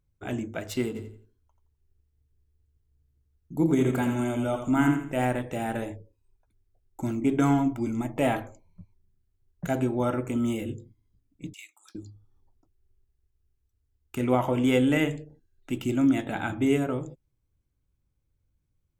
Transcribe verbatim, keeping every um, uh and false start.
alip acel gubedo ka nwoyo lok man tere tere kun gidongo bul matek ka giwoto ki myel idye gudu kilwoko lyelle pi kilomita abiro